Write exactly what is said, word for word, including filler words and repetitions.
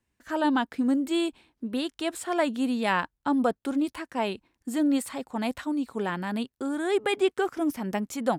खालामाखैमोन दि बे केब सालायगिरिया अम्बत्तूरनि थाखाय जोंनि सायख'नाय थावनिखौ लानानै ओरैबायदि गोख्रों सानदांथि दं!